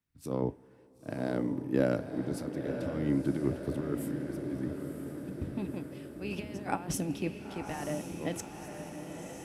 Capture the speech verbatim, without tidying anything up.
So, um, yeah, we just have to get time to do it because we're busy. Well, you guys are awesome. Keep keep at it. It's